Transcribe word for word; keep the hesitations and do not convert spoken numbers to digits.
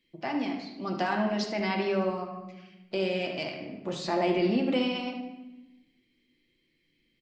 montañas. Montaban un escenario eh, eh, pues al aire libre.